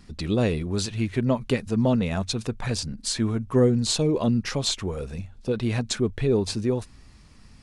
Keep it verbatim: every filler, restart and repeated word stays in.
The delay was that he could not get the money out of the peasants who had grown so untrustworthy that he had to appeal to the authorities.